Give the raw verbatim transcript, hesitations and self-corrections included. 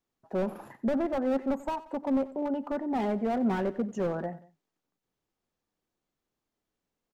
doveva averlo fatto come unico rimedio al male peggiore.